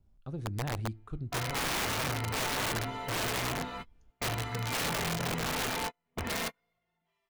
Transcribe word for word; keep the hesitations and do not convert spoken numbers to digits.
Other than that, he couldn't tell.